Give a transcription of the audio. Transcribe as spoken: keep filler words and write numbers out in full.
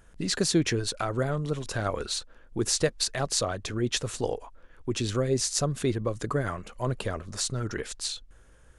These casuchas are round little towers, with steps outside to reach the floor, which is raised some feet above the ground on account of the snowdrifts.